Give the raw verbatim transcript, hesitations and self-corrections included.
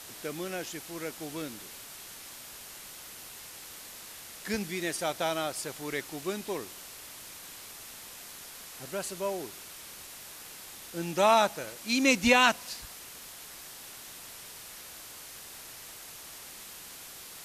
săptămână și fură cuvântul. Când vine Satana să fure cuvântul? Ar vrea să vă aud. Îndată, imediat.